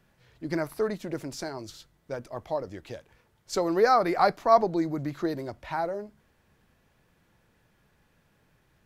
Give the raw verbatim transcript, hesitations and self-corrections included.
you can have thirty-two different sounds that are part of your kit. So in reality, I probably would be creating a pattern